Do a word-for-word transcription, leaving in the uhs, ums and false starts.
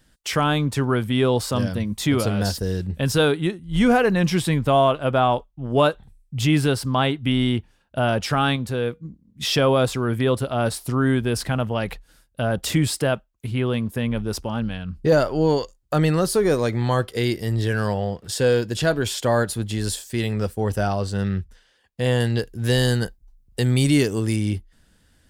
trying to reveal something yeah, to it's us. A method. And so you you had an interesting thought about what Jesus might be uh, trying to show us or reveal to us through this kind of like uh, two-step healing thing of this blind man. Yeah, well, I mean, let's look at like Mark eight in general. So the chapter starts with Jesus feeding the four thousand, and then immediately